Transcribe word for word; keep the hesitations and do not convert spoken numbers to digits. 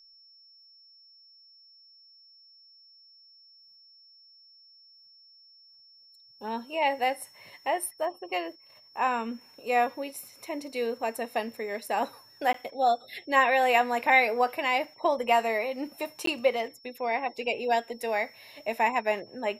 Well, yeah, that's that's that's a good um yeah, we s- tend to do lots of fun for yourself. Like, well, not really. I'm like, all right, what can I pull together in fifteen minutes before I have to get you out the door if I haven't like